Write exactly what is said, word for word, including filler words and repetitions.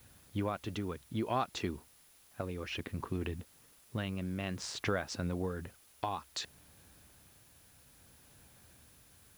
You ought to do it. You ought to, Alyosha concluded, laying immense stress on the word ought.